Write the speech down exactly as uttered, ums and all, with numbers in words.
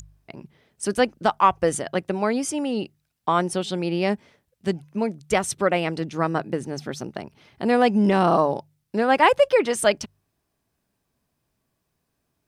So it's like the opposite. Like the more you see me on social media, the more desperate I am to drum up business for something. And they're like, no. And they're like, I think you're just like... T-